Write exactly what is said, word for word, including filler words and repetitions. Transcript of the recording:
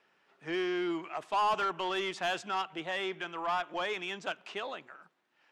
who a father believes has not behaved in the right way, and he ends up killing her.